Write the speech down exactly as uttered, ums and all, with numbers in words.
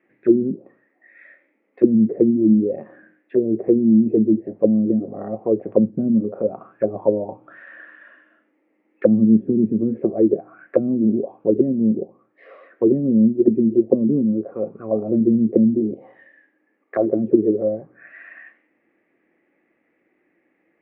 中中可以中可以选择脂肪两门或者脂肪三门的课啊，然后然后就修的学分少一点。当然我我见过我我见过有人一个学期报六门课，然后完了真是干地刚刚修学分。